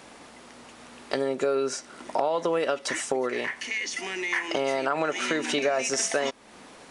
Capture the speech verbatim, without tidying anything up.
and then it goes all the way up to forty. And I'm going to prove to you guys this thing.